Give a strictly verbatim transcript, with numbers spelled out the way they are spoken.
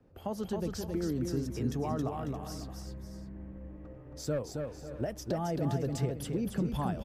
positive experiences into our lives. So, let's dive into the tips we've compiled